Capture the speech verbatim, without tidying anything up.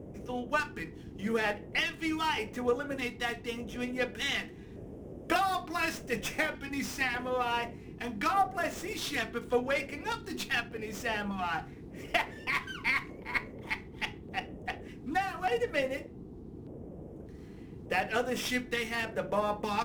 lethal weapon. You had every right to eliminate that danger in your band. God bless the Japanese samurai, and God bless Sea Shepherd for waking up the Japanese samurai. Now, wait a minute. That other ship they have, the Barbark,